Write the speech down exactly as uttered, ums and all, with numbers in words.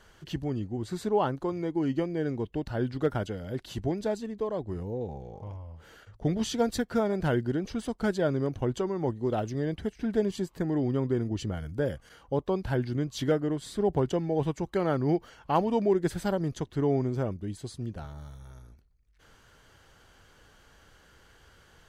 기본이고 스스로 안건 내고 의견 내는 것도 달주가 가져야 할 기본 자질이더라고요. 어. 공부 시간 체크하는 달글은 출석하지 않으면 벌점을 먹이고 나중에는 퇴출되는 시스템으로 운영되는 곳이 많은데 어떤 달주는 지각으로 스스로 벌점 먹어서 쫓겨난 후 아무도 모르게 새 사람인 척 들어오는 사람도 있었습니다.